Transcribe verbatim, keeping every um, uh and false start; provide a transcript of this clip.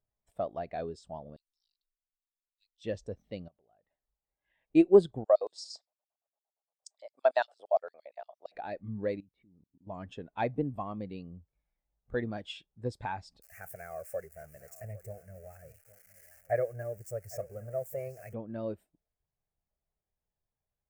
felt like I was swallowing just a thing of blood. It was gross. My mouth is watering right now. Like, I'm ready to launch, and I've been vomiting pretty much this past half an hour, forty-five minutes, and I don't know why. I don't know if it's like a subliminal thing. I don't know if